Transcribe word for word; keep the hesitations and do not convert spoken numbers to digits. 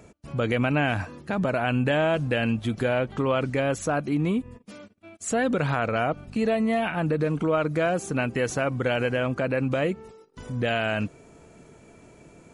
Bagaimana kabar Anda dan juga keluarga saat ini? Saya berharap kiranya Anda dan keluarga senantiasa berada dalam keadaan baik dan